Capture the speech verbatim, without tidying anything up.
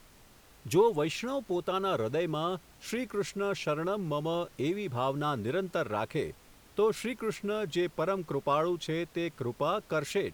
જો વૈષ્ણવ પોતાના હૃદયમાં, શ્રીકૃષ્ણ શરણં મમ એવી ભાવના નિરંતર રાખે, તો શ્રીકૃષ્ણ જે પરમ કૃપાળુ છે તે કૃપા કરશે જ.